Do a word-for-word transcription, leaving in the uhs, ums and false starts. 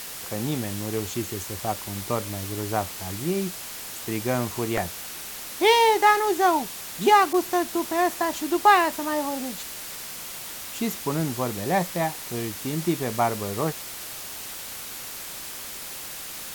că nimeni nu reușise să facă un tort mai grozav ca ei, strigă înfuriat. E, dar nu zău, ia gustă tu pe ăsta și după aia să mai vorbești. Și spunând vorbele astea, îl ținti pe Barbă Roșie